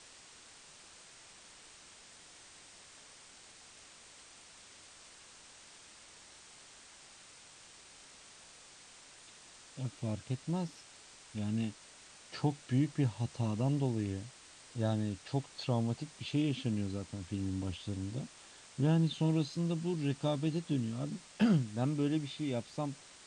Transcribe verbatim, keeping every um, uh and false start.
E, fark etmez. Yani çok büyük bir hatadan dolayı, yani çok travmatik bir şey yaşanıyor zaten filmin başlarında. Yani sonrasında bu rekabete dönüyor abi. Ben böyle bir şey yapsam